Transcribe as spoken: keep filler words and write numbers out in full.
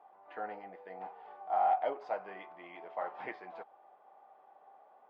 turning anything uh, outside the, the, the fireplace into